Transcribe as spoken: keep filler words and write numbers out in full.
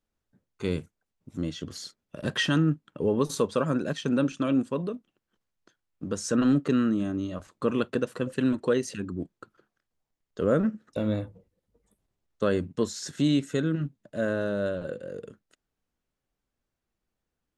اوكي ماشي. بص اكشن، هو بص هو بصراحة الاكشن ده مش نوعي المفضل، بس انا ممكن يعني افكر لك كده في كام فيلم كويس يعجبوك. تمام. تمام. طيب بص في فيلم آه